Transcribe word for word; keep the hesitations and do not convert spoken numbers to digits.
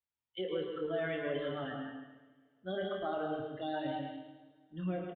It was glaringly hot. Not a cloud in the sky, nor a